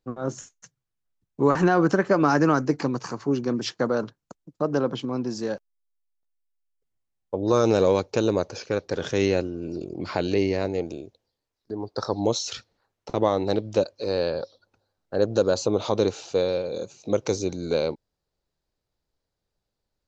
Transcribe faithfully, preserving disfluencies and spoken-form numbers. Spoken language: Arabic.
بس. واحنا بتركب قاعدين على الدكه، ما تخافوش جنب شيكابالا. اتفضل يا باشمهندس زياد. والله أنا لو هتكلم على التشكيلة التاريخية المحلية يعني ل- لمنتخب مصر، طبعا هنبدأ آه، هنبدأ بعصام الحضري في آه، في مركز ال-